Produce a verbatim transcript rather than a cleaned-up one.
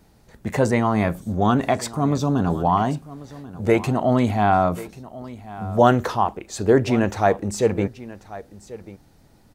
Because they only have one X chromosome and a Y, they can only have one copy. So their genotype, instead of being